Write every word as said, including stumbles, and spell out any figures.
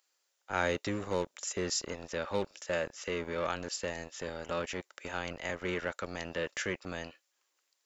I do hope this in the hope that they will understand the logic behind every recommended treatment.